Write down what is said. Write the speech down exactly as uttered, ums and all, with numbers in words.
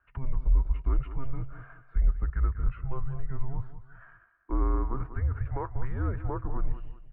Strände sind also Steinstrände, deswegen ist da generell schon mal weniger los. Äh, weil das Ding ist, ich mag Meer, ich mag aber nicht